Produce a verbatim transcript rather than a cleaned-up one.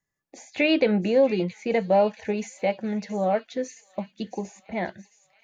The street and building sit above three segmental arches of equal span.